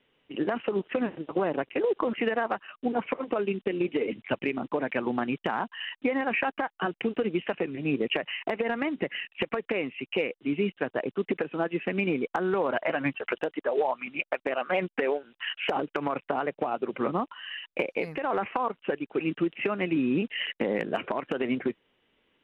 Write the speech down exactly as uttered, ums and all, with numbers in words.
la soluzione della guerra, che lui considerava un affronto all'intelligenza prima ancora che all'umanità, viene lasciata al punto di vista femminile. Cioè è veramente, se poi pensi che Lisistrata e tutti i personaggi femminili allora erano interpretati da uomini, è veramente un salto mortale quadruplo, no? E, sì. e però la forza di quell'intuizione lì, eh, la forza dell'intuizione